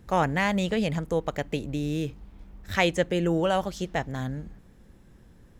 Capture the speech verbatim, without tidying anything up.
ก่อนหน้านี้ก็เห็นทำตัวปกติดีใครจะไปรู้แล้วว่าเขาคิดแบบนั้น